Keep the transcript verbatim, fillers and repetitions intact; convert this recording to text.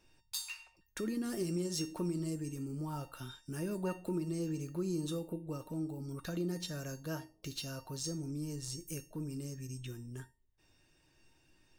Tulina emyezi kkumi n'ebiri mu mwaka naye ogw'ekkumi n'ebiri guyinza okuggwako ng'omuntu talina ky'alaga tikyakoze mu myezi ekkumi n'ebiri gyonna.